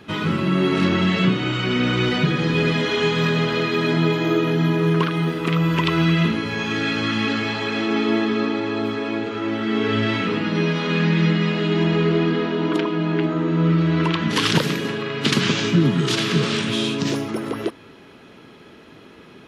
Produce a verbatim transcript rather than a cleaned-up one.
Sugar Crush.